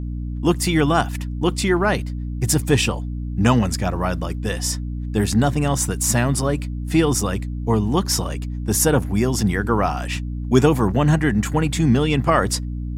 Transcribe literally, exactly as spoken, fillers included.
Look to your left. Look to your right. It's official. No one's got a ride like this. There's nothing else that sounds like, feels like, or looks like the set of wheels in your garage. With over one hundred twenty-two million parts,